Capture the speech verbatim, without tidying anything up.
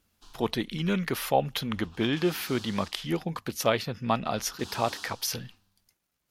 Proteinen geformten Gebilde für die Markierung bezeichnet man als Retardkapseln.